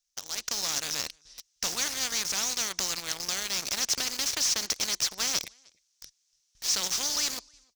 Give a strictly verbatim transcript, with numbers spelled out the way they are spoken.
like a lot of it. But we're very vulnerable and we're learning, and it's magnificent in its way. So holy